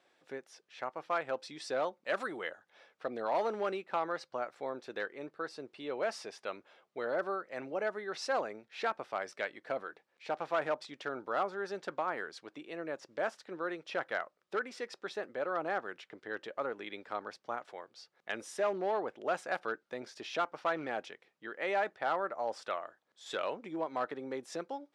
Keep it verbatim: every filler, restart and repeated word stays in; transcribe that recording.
Shopify helps you sell everywhere, from their all-in-one e-commerce platform to their in-person P O S system. Wherever and whatever you're selling, Shopify's got you covered. Shopify helps you turn browsers into buyers with the internet's best converting checkout, thirty-six percent better on average compared to other leading commerce platforms. And sell more with less effort thanks to Shopify Magic, your A I-powered all-star. So, do you want marketing made simple?